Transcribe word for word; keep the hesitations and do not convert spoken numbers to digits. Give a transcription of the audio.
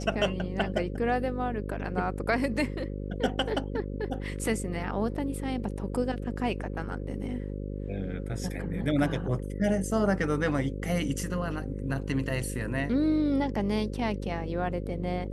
確かになんかいくらでもあるからなとか言ってそうですね、大谷さんやっぱ得が高い方なんでね。うん、確かにね。でもなんかこう疲れそうだけど、でも一回一度は な, なってみたいですよね。うん、なんかね、キャーキャー言われてね。